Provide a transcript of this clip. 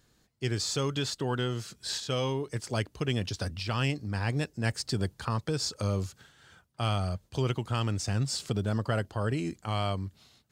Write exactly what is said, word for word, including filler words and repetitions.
It is so distortive. So it's like putting a, just a giant magnet next to the compass of uh, political common sense for the Democratic Party. Um,